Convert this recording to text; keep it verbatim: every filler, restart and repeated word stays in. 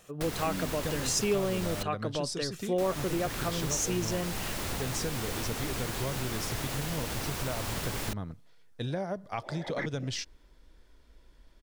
We'll talk about their ceiling, we'll talk about their floor for the upcoming season. بنسله إذا بيقدر جوارديولا يستفيد منه ونشوف لاعب مختلف تماما. اللاعب عقليته أبدا مش